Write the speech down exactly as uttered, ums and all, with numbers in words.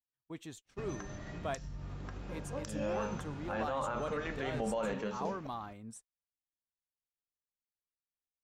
which is true, but it's it's yeah, important to realize what it does to our minds